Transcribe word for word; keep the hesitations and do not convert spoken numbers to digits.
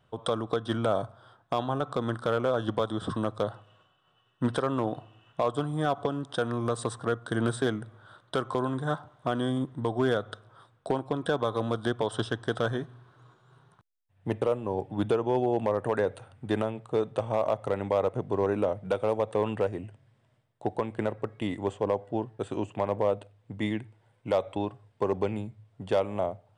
तालुका जिल्हा आम्हाला कमेंट करायला अजिबात विसरू नका। मित्रांनो, अजूनही आपण चॅनलला सबस्क्राईब केले नसेल तर करून घ्या आणि बघूयात कोणकोणत्या भागामध्ये पावसाची शक्यता आहे। मित्रांनो, विदर्भ व मराठवाड्यात दिनांक दहा अकरा आणि बारा फेब्रुवारीला ढगाळ वातावरण राहील। कोकण किनारपट्टी व सोलापूर तसेच उस्मानाबाद, बीड, लातूर, परभणी, जालना,